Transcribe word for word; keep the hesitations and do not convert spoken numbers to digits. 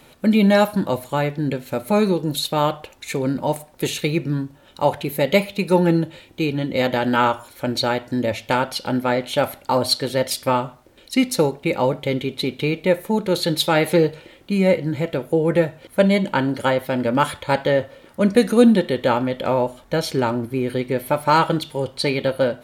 und die nervenaufreibende Verfolgungsfahrt schon oft beschrieben, auch die Verdächtigungen, denen er danach von Seiten der Staatsanwaltschaft ausgesetzt war. Sie zog die Authentizität der Fotos in Zweifel, die er in Hetterode von den Angreifern gemacht hatte, und begründete damit auch das langwierige Verfahrensprozedere,